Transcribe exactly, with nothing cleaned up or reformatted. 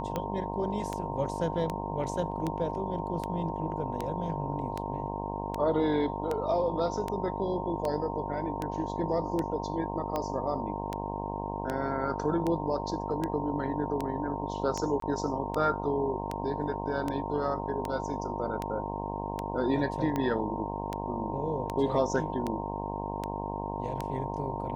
चलो मेरे को नहीं, व्हाट्सएप है, व्हाट्सएप ग्रुप है तो मेरे को उसमें इंक्लूड करना यार, मैं हूँ नहीं उसमें। अरे वैसे तो देखो कोई फायदा तो है नहीं, क्योंकि उसके बाद कोई टच में इतना खास रहा नहीं। थोड़ी बहुत बातचीत कभी कभी महीने दो महीने में कुछ स्पेशल ओकेजन होता है तो देख लेते हैं, नहीं तो यार फिर वैसे ही चलता रहता है। इनएक्टिव ही है वो ग्रुप, कोई खास एक्टिव नहीं यार। फिर तो